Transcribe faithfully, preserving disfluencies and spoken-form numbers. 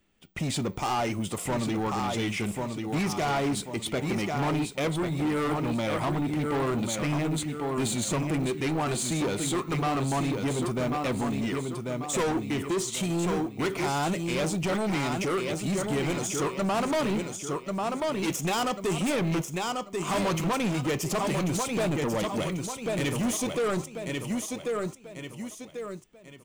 piece of the pie, who's the front of the organization. These guys expect to make money every year, no matter how many people are in the stands. This is something that they want to see a certain amount of money given to them every year. So if this team, Rick Hahn, as a general manager, if he's given a certain amount of money, a certain amount of money, it's not up to him. It's not up to how much money he gets. It's up to him to spend it the right way. And if you sit there and and if you sit there and and if you sit there and and if